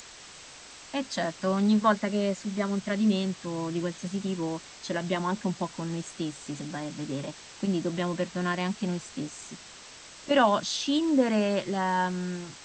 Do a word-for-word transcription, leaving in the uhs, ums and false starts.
E certo, ogni volta che subiamo un tradimento di qualsiasi tipo ce l'abbiamo anche un po' con noi stessi, se vai a vedere, quindi dobbiamo perdonare anche noi stessi. Però scindere la mhmm,